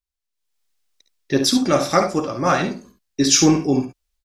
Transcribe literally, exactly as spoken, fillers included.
Der Zug nach Frankfurt am Main ist schon um.